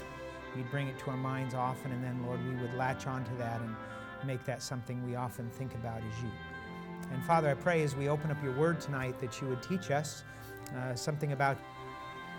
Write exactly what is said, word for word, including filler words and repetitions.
You'd bring it to our minds often, and then, Lord, we would latch onto that and make that something we often think about as you. And Father, I pray as we open up your word tonight that you would teach us uh, something about